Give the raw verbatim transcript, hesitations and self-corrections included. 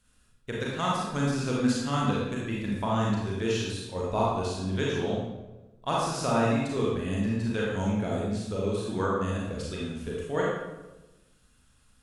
If the consequences of misconduct could be confined to the vicious or thoughtless individual, ought society to abandon to their own guidance those who were manifestly unfit for it?